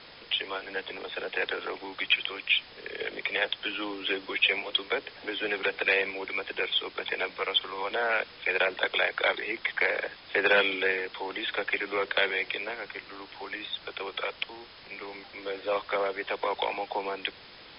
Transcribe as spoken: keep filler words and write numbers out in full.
ማንነትን መሰረት ያደረጉ ግጭቶች ምክንያት ብዙ ዜጎች የሞቱበት ብዙ ንብረት ላይም ውድመት ደርሶበት የነበረ ስለሆነ ፌደራል ጠቅላይ አቃቤ ሕግ ከፌደራል ፖሊስ ከክልሉ አቃቤ ሕግና ከክልሉ ፖሊስ በተወጣጡ እንዲሁም በዛው አካባቢ ተቋቋመው ኮማንድ